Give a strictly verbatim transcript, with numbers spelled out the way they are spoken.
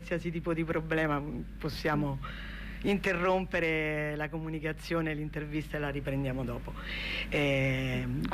Qualsiasi tipo di problema possiamo interrompere la comunicazione, l'intervista e la riprendiamo dopo. Eh,